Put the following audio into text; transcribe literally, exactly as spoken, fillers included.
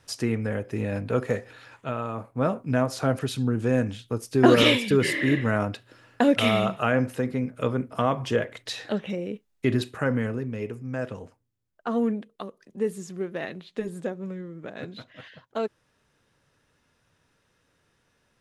steam there at the end. Okay. Uh, well, now it's time for some revenge. Let's do a, let's do a Okay. speed round. Okay. Uh, I am thinking of an object. Okay. It is primarily made of metal. Oh, n- oh, this is revenge. This is definitely revenge. Okay.